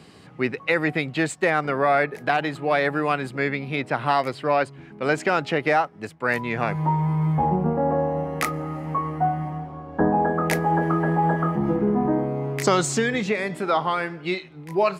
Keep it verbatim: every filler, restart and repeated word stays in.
with everything just down the road. That is why everyone is moving here to Harvest Rise. But let's go and check out this brand new home. So as soon as you enter the home, you, what